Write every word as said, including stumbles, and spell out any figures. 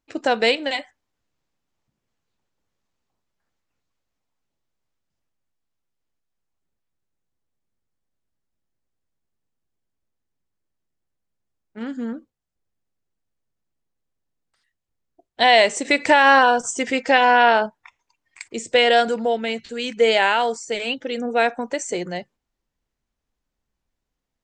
Tu tá bem, né? Uhum. É, se ficar, se ficar esperando o momento ideal sempre, não vai acontecer, né?